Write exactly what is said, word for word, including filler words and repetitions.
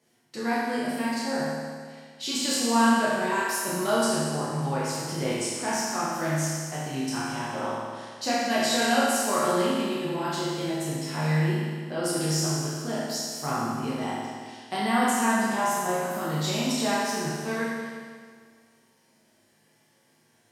directly affect her. She's just one, but perhaps the most important voice for today's press conference at the Utah Capitol. Check tonight's show notes for a link and you can watch it in its entirety. Those were just some of the clips from the event. And now it's time to pass the microphone to James Jackson the third,